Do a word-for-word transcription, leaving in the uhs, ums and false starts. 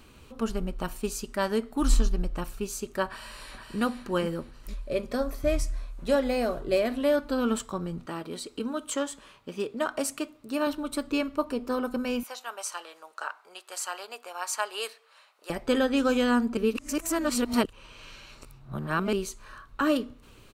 grupos de metafísica, doy cursos de metafísica, no puedo. Entonces yo leo, leer, leo todos los comentarios y muchos decir, no, es que llevas mucho tiempo que todo lo que me dices no me sale nunca, ni te sale ni te va a salir. Ya te lo digo yo de antes, no se me sale. Una me dice, ay,